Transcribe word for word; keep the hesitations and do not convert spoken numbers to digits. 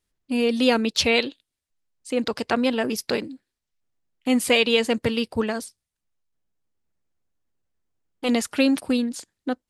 Eh, Lea Michele, siento que también la he visto en, en series, en películas, en Scream Queens. ¿No?